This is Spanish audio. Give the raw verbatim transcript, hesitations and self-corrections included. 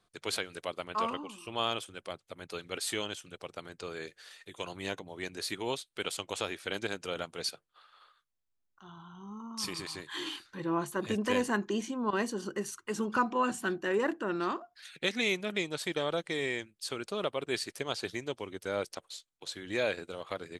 Después hay un departamento de recursos Ah, humanos, un departamento de inversiones, un departamento de economía, como bien decís vos, pero son cosas diferentes dentro de la empresa. Sí, sí, ah, sí. pero bastante Este, interesantísimo eso. Es, es, es un campo bastante abierto, ¿no? es lindo, es lindo, sí, la verdad que sobre todo la parte de sistemas es lindo porque te da estas pos- posibilidades de trabajar desde